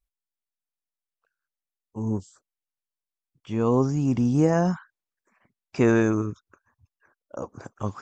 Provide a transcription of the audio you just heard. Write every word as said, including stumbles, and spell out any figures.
Uf, yo diría que, ok,